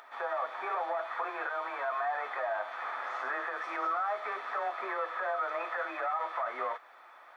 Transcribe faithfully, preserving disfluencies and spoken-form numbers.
Kilowatt three Romeo America. This is United Tokyo seven Italy Alpha. Your